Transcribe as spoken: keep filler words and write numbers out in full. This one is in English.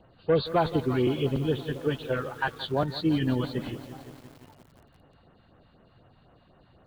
First class degree in English Literature at Swansea University.